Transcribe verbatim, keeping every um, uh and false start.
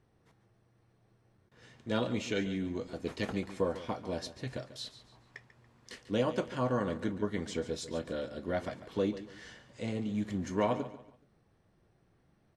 Now let me show you uh, the technique for hot glass pickups. Lay out the powder on a good working surface like a, a graphite plate, and you can draw the